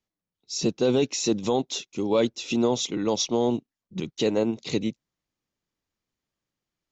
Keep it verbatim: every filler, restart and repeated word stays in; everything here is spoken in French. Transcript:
C'est avec cette vente que White finance le lancement de Canaan Credit.